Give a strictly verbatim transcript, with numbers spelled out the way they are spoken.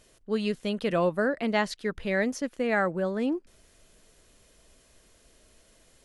Will you think it over and ask your parents if they are willing?